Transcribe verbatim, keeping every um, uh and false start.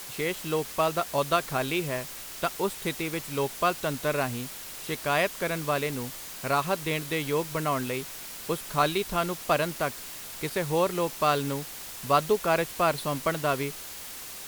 ਵਿਸ਼ੇਸ਼ ਲੋਕਪਾਲ ਦਾ ਅਹੁਦਾ ਖਾਲੀ ਹੈ, ਤਾਂ ਉਸ ਸਥਿਤੀ ਵਿੱਚ ਲੋਕਪਾਲ ਤੰਤਰ ਰਾਹੀਂ ਸ਼ਿਕਾਇਤ ਕਰਨ ਵਾਲੇ ਨੂੰ ਰਾਹਤ ਦੇਣ ਦੇ ਯੋਗ ਬਣਾਉਣ ਲਈ ਉਸ ਖਾਲੀ ਥਾਂ ਨੂੰ ਭਰਨ ਤੱਕ ਕਿਸੇ ਹੋਰ ਲੋਕਪਾਲ ਨੂੰ ਵਾਧੂ ਕਾਰਜਭਾਰ ਸੌਂਪਣ ਦਾ ਵੀ